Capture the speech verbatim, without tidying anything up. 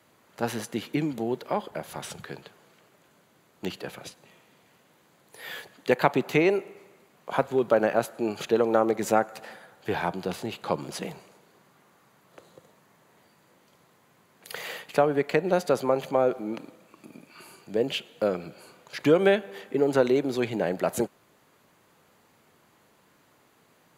dass es dich im Boot auch erfassen könnte. Nicht erfasst. Der Kapitän hat wohl bei einer ersten Stellungnahme gesagt, wir haben das nicht kommen sehen. Ich glaube, wir kennen das, dass manchmal Mensch, äh, Stürme in unser Leben so hineinplatzen.